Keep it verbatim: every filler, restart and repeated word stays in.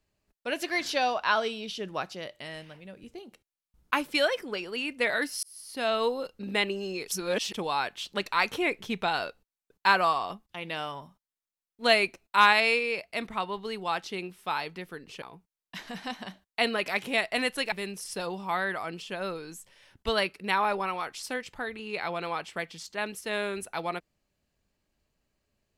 But it's a great show. Allie, you should watch it and let me know what you think. I feel like lately there are so many to watch. Like, I can't keep up at all. I know. Like, I am probably watching five different shows. And, like, I can't. And it's, like, I've been so hard on shows. But, like, now I want to watch Search Party. I want to watch Righteous Gemstones. I want to